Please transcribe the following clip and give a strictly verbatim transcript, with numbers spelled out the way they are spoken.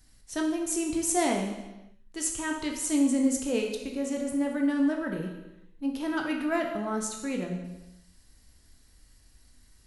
Something seemed to say, "This captive sings in his cage because it has never known liberty, and cannot regret a lost freedom."